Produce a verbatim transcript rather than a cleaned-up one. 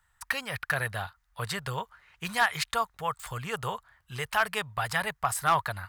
ᱨᱟᱹᱥᱠᱟᱹᱧ ᱟᱴᱠᱟᱨ ᱮᱫᱟ ᱚᱡᱮᱫᱚ ᱤᱧᱟᱹᱜ ᱥᱴᱚᱠ ᱯᱳᱨᱴᱯᱷᱳᱞᱤᱭᱳ ᱫᱚ ᱞᱮᱛᱟᱲᱜᱮ ᱵᱟᱡᱟᱨᱮ ᱯᱟᱥᱱᱟᱣ ᱟᱠᱟᱱᱟ ᱾